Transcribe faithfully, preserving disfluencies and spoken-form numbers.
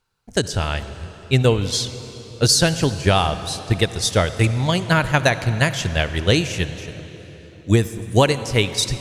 At the time, in those essential jobs to get the start, they might not have that connection, that relationship with what it takes to